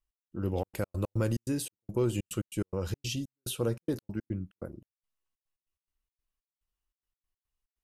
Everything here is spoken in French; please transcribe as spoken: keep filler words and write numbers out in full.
Le brancard normalisé se compose d'une structure rigide sur laquelle est tendue une toile.